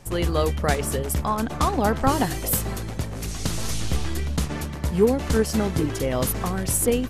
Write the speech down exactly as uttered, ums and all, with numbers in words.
low prices on all our products. Your personal details are safe